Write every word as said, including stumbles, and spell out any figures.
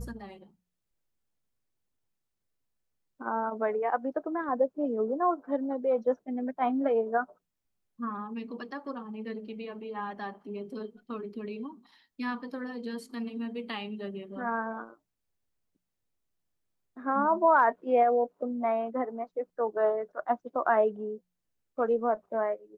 पसंद आएगा। हाँ बढ़िया, अभी तो तुम्हें आदत नहीं होगी ना, उस घर में भी एडजस्ट करने में टाइम लगेगा। हाँ मेरे को पता, पुराने घर की भी अभी याद आती है तो थोड़ी थोड़ी ना, यहाँ पे थोड़ा एडजस्ट करने में भी टाइम लगेगा। हाँ हाँ, हम्म। वो आती है, वो तुम नए घर में शिफ्ट हो गए तो ऐसे तो आएगी, थोड़ी बहुत तो आएगी।